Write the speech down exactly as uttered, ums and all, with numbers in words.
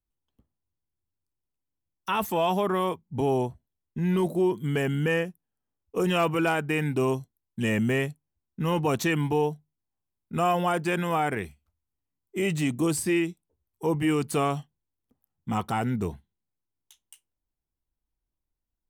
Afọ ọhụrụ bụ nnukwu mmemme onye ọbụla dị ndụ na-eme n'ụbọchị mbụ n'ọnwa Jenụwarị iji gosi obi ụtọ maka ndụ.